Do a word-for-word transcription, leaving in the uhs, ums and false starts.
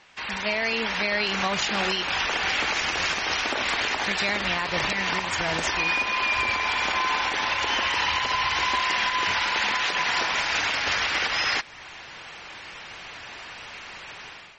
Very, very emotional week for Jeremy Abbott here in Greensboro this week.